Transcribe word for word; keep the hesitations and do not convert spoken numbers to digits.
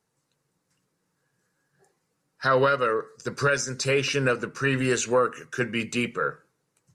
However, the presentation of the previous work could be deeper.